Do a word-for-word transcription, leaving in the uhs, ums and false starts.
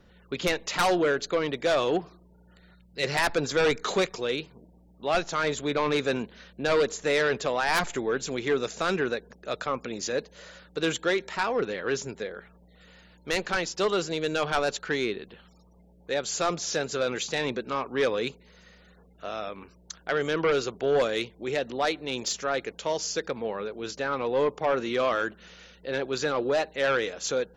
We can't tell where it's going to go. It happens very quickly. A lot of times we don't even know it's there until afterwards, and we hear the thunder that accompanies it. But there's great power there, isn't there? Mankind still doesn't even know how that's created. They have some sense of understanding, but not really. Um, I remember as a boy, we had lightning strike a tall sycamore that was down a lower part of the yard, and it was in a wet area. So it